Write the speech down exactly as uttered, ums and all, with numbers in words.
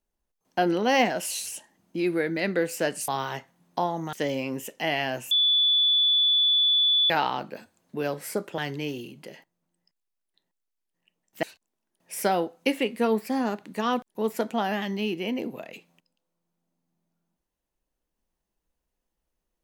Unless you remember such lie, almighty things as God will supply need. So if it goes up, God will supply my need anyway.